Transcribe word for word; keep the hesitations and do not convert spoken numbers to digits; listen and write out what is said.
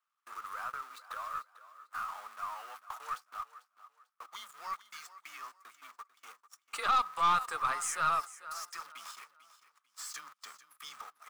You would rather we starve? No, no, of course not. But we've worked these fields since we were kids. क्या बात है भाई साहब? Still be here, souped and feeble like